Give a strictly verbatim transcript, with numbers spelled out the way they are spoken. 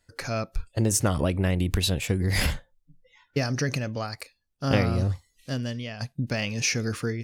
cup. And it's not like ninety percent sugar. Yeah, I'm drinking it black. Uh, there you go. And then, yeah, bang, is sugar-free.